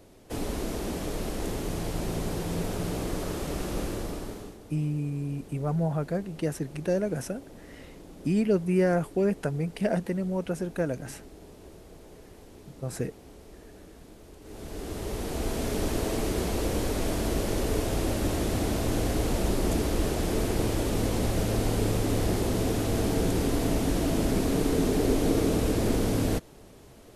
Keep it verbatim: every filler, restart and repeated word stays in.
Y, y vamos acá, que queda cerquita de la casa. Y los días jueves también queda, tenemos otra cerca de la casa. Entonces,